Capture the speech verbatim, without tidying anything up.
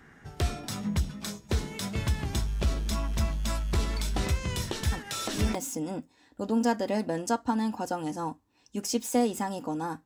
유네스는 노동자들을 면접하는 과정에서 육십 세 이상이거나